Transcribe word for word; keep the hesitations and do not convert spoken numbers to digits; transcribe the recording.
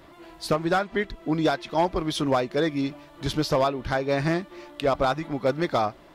संविधान पीठ उन याचिकाओं पर भी सुनवाई करेगी जिसमें सवाल उठाए गए हैं कि आपराधिक मुकदमे का